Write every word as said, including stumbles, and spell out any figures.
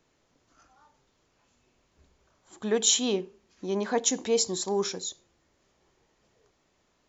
включи я не хочу песню слушать